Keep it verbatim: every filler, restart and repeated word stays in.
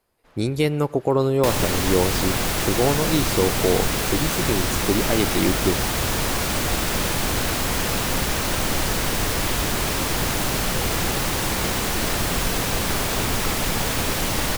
人間の心の弱さを利用し、都合のいい証拠を次々に作り上げてゆく。